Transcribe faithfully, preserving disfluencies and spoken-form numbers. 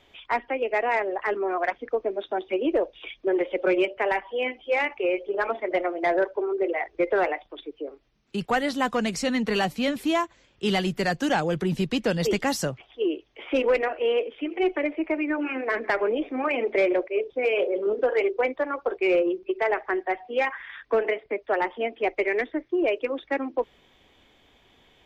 hasta llegar al, al monográfico que hemos conseguido, donde se proyecta la ciencia, que es, digamos, el denominador común de, la, de toda la exposición. ¿Y cuál es la conexión entre la ciencia y la literatura, o El Principito en este sí, caso? Sí, sí, bueno, eh, siempre parece que ha habido un antagonismo entre lo que es eh, el mundo del cuento, ¿no? Porque implica la fantasía con respecto a la ciencia, pero no es así, hay que buscar un poco